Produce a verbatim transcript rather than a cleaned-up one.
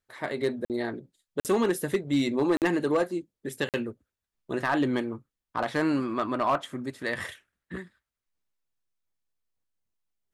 حق جدا يعني، بس هو نستفيد بيه. المهم ان احنا دلوقتي نستغله ونتعلم منه علشان ما ما نقعدش في البيت في الاخر.